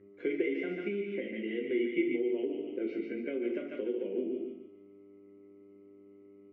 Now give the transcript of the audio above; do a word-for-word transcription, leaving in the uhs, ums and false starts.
佢哋深知平嘢未必冇好，有時更加會執到寶。